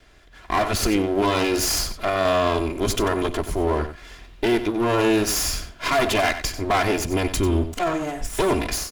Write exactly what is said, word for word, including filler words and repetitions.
obviously was, um, what's the word I'm looking for? It was hijacked by his mental oh, yes. illness.